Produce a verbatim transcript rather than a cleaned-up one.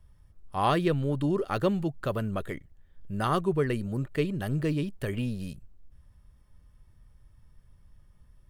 ஆய மூதூர் அகம்புக் கவன்மகள் நாகுவளை முன்கை நங்கையைத் தழீஈ